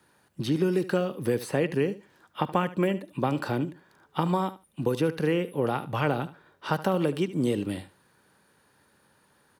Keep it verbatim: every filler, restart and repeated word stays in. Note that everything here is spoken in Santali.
ᱡᱤᱞᱳᱞᱮᱠᱟ ᱳᱭᱮᱵᱽᱥᱟᱭᱤᱴ ᱨᱮ ᱮᱯᱟᱨᱴᱢᱮᱱᱴ ᱵᱟᱝᱠᱷᱟᱱ ᱟᱢᱟᱜ ᱵᱟᱡᱮᱴ ᱨᱮ ᱚᱲᱟᱜ ᱵᱷᱟᱲᱟ ᱦᱟᱛᱟᱣ ᱞᱟᱹᱜᱤᱫ ᱧᱮᱞ ᱢᱮ ᱾